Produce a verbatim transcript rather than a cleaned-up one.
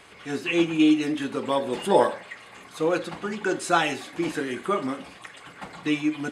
is eighty-eight inches above the floor. So it's a pretty good sized piece of equipment. The